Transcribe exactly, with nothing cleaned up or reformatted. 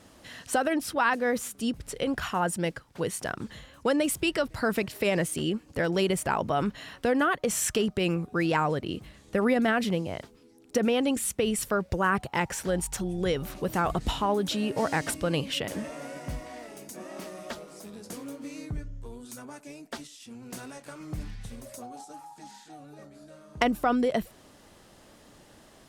Southern swagger steeped in cosmic wisdom. When they speak of Perfect Fantasy, their latest album, they're not escaping reality. They're reimagining it, demanding space for Black excellence to live without apology or explanation. And from the